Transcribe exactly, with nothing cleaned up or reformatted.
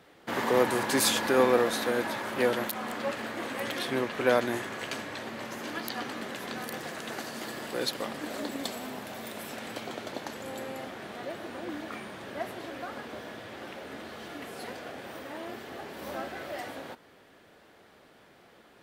Около двух тысяч долларов стоит евро. Очень популярный. Веспа.